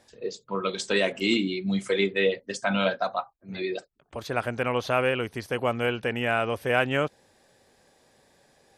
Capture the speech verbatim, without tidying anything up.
es por lo que estoy aquí y muy feliz de, de esta nueva etapa en mi vida. Por si la gente no lo sabe, lo hiciste cuando él tenía doce años.